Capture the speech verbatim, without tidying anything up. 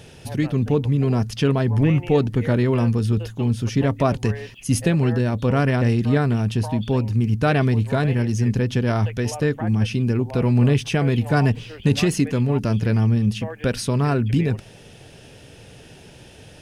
construit un pod minunat, cel mai bun pod pe care eu l-am văzut, cu însușire aparte. Sistemul de apărare aeriană a acestui pod, militari americani realizând trecerea peste cu mașini de luptă românești și americane, necesită mult antrenament și personal bine